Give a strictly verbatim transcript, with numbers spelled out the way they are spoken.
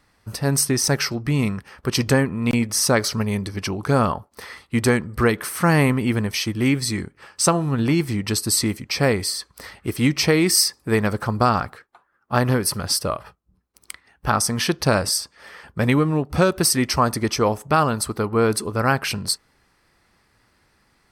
intensely sexual being, but you don't need sex from any individual girl. You don't break frame even if she leaves you. Someone will leave you just to see if you chase. If you chase, they never come back. I know it's messed up. Passing shit tests. Many women will purposely try to get you off balance with their words or their actions.